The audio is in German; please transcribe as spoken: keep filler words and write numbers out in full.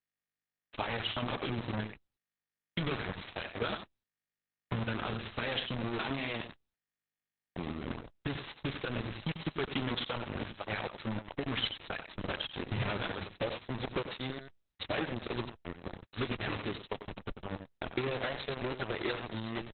war ja schon mal irgendwie so eine Übergangszeit, oder? Und dann also es war ja schon lange, bis, bis dann dieses Heat-Superteam entstanden ist, war ja auch so eine komische Zeit zum Beispiel. Ja, da war das Boston-Superteam. Ich weiß nicht, also wirklich kann ich nicht so wäre reinstellen wollte, aber eher so die